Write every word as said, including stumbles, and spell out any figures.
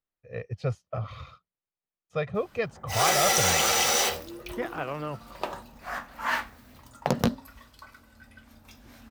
It's just, ugh. It's like, who gets caught up in it? Yeah, I don't know.